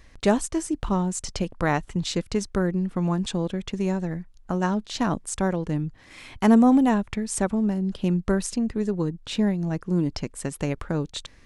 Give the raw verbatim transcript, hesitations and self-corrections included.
Just as he paused to take breath and shift his burden from one shoulder to the other, a loud shout startled him, and a moment after several men came bursting through the wood, cheering like lunatics as they approached.